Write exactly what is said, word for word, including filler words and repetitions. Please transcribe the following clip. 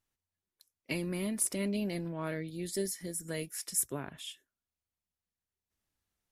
A man standing in water uses his legs to splash.